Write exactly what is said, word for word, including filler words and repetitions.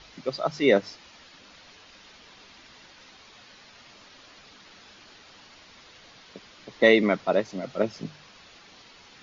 ¿Qué cosas hacías? Ok, me parece, me parece.